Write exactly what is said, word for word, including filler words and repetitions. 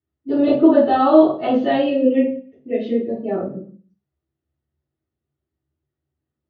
तो मेरे को बताओ, एसआई यूनिट प्रेशर का क्या होता है?